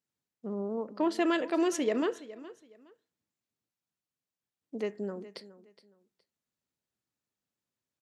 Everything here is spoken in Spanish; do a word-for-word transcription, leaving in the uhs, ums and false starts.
Oh, ¿cómo se llama? ¿Cómo se llama? Death Note.